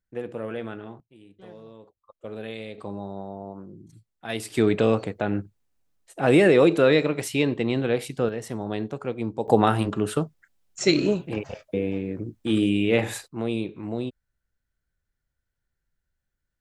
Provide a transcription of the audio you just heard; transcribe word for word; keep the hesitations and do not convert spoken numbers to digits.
del problema, ¿no? Y Claro. todo, doctor Dre, como Ice Cube y todos que están, a día de hoy todavía creo que siguen teniendo el éxito de ese momento, creo que un poco más incluso. Sí, Eh, eh, y es muy, muy